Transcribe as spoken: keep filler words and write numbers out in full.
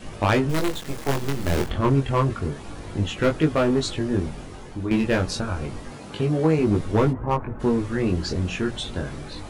Five minutes before midnight, Tommy Tonker, instructed by Mister New, who waited outside, came away with one pocketful of rings and shirt studs.